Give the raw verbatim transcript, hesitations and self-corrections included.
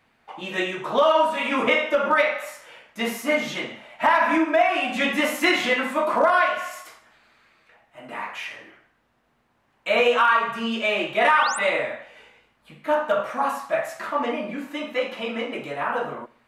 Either you close or you hit the bricks. Decision. Have you made your decision for Christ? And action. A I D A. Get out there. You got the prospects coming in. You think they came in to get out of the room.